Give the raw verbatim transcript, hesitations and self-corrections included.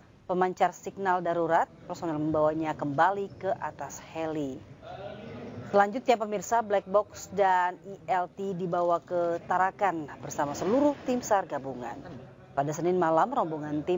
pemancar signal darurat, personel membawanya kembali ke atas heli. Selanjutnya pemirsa, Black Box dan I L T dibawa ke Tarakan bersama seluruh tim SAR gabungan. Pada Senin malam, rombongan tim